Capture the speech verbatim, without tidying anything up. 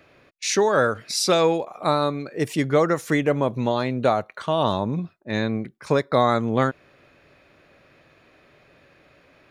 Sure. So um, if you go to freedom of mind dot com and click on Learn